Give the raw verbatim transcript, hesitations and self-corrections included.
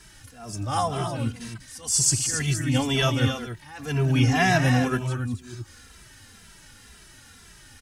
thousand dollars, and Social Security is the only other avenue we have in order to